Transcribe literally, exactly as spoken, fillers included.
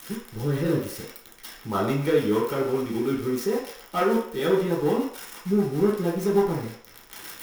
ভয়হে লাগিছে মালিংগাই ইয়ৰ্কাৰ বল দিবলৈ ধৰিছে আৰু তেওঁ দিয়া বল মোৰ মূৰত লাগি যাব পাৰে